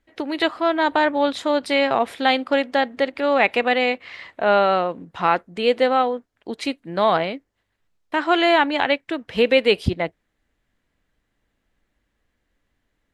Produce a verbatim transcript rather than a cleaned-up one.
তুমি যখন আবার বলছো যে অফলাইন খরিদ্দারদেরকেও একেবারে আহ, ভাত দিয়ে দেওয়া উ- উচিত নয়, তাহলে আমি আরেকটু ভেবে দেখি না।